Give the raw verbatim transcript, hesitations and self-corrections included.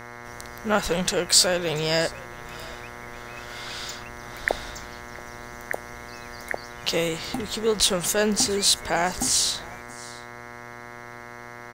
Nothing too exciting yet. Okay, we can build some fences, paths.